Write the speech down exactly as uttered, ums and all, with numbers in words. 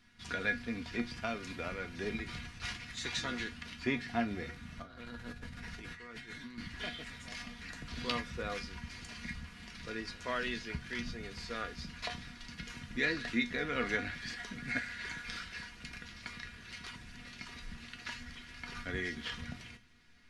Collecting six thousand dollars daily. Six hundred. Six hundred. Twelve thousand. But his party is increasing in size. Yes, he can organize. Hare Krishna.